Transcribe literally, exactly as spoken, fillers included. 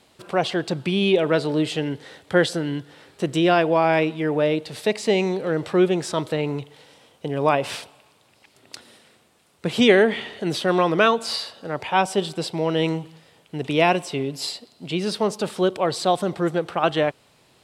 pressure to be a resolution person, to D I Y your way to fixing or improving something in your life. But here, in the Sermon on the Mount, in our passage this morning, in the Beatitudes, Jesus wants to flip our self-improvement project